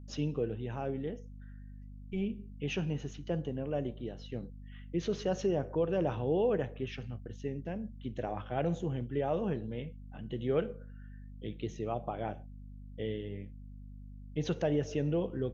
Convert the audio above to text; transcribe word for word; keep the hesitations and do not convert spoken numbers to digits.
cinco de los días hábiles, y ellos necesitan tener la liquidación. Eso se hace de acuerdo a las horas que ellos nos presentan que trabajaron sus empleados el mes anterior, el que se va a pagar. Eh, eso estaría siendo lo